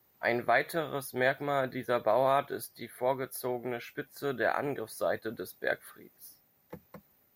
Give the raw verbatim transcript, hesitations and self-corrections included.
Ein weiteres Merkmal dieser Bauart ist die vorgezogene Spitze der Angriffsseite des Bergfrieds.